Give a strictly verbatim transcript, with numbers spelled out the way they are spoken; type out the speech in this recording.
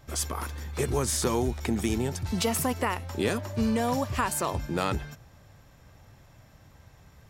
the spot. It was so convenient. Just like that. Yep. No hassle. None.